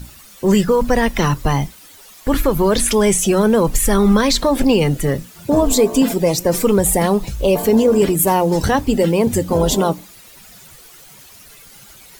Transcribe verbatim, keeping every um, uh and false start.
Ligou para a capa. Por favor, selecione a opção mais conveniente. O objetivo desta formação é familiarizá-lo rapidamente com as novas